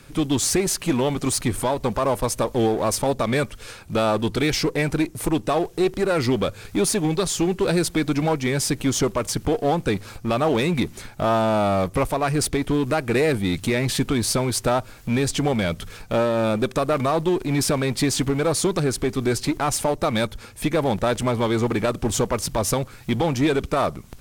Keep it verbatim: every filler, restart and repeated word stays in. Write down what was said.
dos seis quilômetros que faltam para o, afasta, o asfaltamento da, do trecho entre Frutal e Pirajuba. E o segundo assunto é a respeito de uma audiência que o senhor participou ontem lá na U E N G, ah, para falar a respeito da greve que a instituição está neste momento. Ah, deputado Arnaldo, inicialmente este primeiro assunto a respeito deste asfaltamento. Fique à vontade, mais uma vez, obrigado por sua participação e bom dia, deputado.